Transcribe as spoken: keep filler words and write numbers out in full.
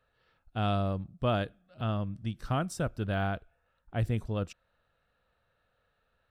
Um, but um, the concept of that, I think, will